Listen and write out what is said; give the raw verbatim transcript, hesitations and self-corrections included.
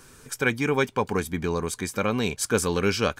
экстрадировать по просьбе белорусской стороны, сказал Рыжак.